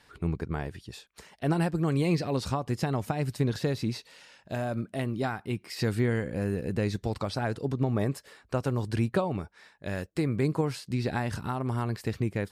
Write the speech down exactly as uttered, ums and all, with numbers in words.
noem ik het maar eventjes. En dan heb ik nog niet eens alles gehad. Dit zijn al vijfentwintig sessies. Um, en ja, ik serveer uh, deze podcast uit op het moment dat er nog drie komen. Uh, Tim Binkhorst, die zijn eigen ademhalingstechniek heeft